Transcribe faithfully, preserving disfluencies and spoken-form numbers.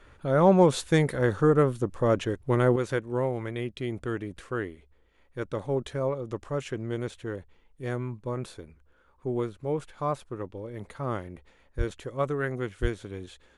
I almost think I heard of the project when I was at Rome in eighteen thirty-three, at the hotel of the Prussian minister M. Bunsen, who was most hospitable and kind as to other English visitors